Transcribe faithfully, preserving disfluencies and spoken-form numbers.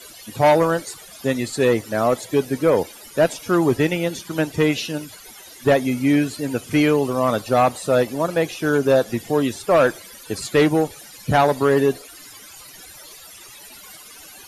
tolerance, then you say, now it's good to go. That's true with any instrumentation that you use in the field or on a job site. You want to make sure that before you start, it's stable, calibrated,